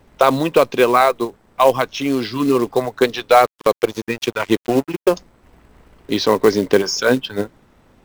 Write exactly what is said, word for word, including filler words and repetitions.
está muito atrelado ao Ratinho Júnior como candidato a presidente da República. Isso é uma coisa interessante, né?